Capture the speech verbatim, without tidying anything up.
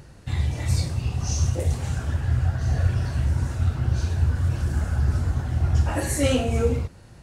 I seen you.